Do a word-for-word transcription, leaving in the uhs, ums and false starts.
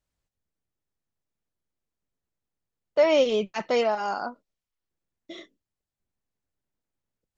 对，答对了。